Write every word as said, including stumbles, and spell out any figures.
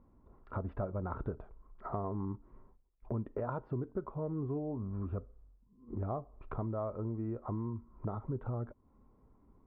habe ich da übernachtet. Ähm, und er hat so mitbekommen, so, ich habe, ja, ich kam da irgendwie am Nachmittag